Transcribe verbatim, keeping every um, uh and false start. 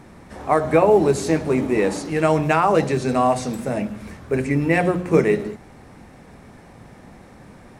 Our goal is simply this. You know, knowledge is an awesome thing, but if you never put it